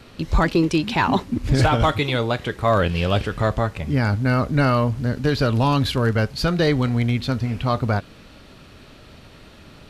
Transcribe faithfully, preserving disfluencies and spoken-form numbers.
parking decal. Stop parking your electric car in the electric car parking. Yeah, no, no. There's a long story about it. Someday when we need something to talk about.